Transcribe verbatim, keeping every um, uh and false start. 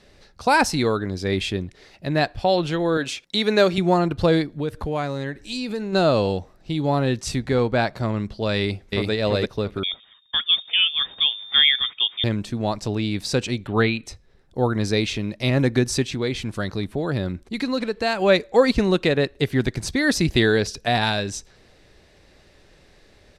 classy organization, and that Paul George, even though he wanted to play with Kawhi Leonard, even though he wanted to go back home and play for the L A Clippers, him to want to leave such a great organization and a good situation, frankly, for him. You can look at it that way, or you can look at it, if you're the conspiracy theorist, as